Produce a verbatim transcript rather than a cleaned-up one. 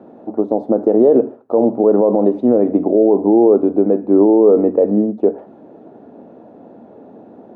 Donc au sens matériel, comme on pourrait le voir dans les films avec des gros robots de deux mètres de haut, métalliques.